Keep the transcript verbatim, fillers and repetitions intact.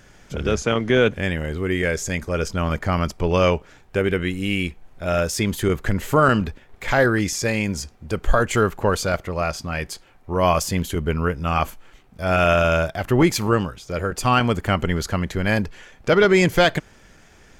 That does sound good. Anyways, what do you guys think? Let us know in the comments below. W W E uh, seems to have confirmed Kairi Sane's departure, of course, after last night's Raw. Seems to have been written off uh, after weeks of rumors that her time with the company was coming to an end. W W E, in fact...